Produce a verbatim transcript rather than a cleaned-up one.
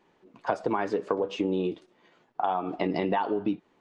customize it for what you need. Um, and, and that will be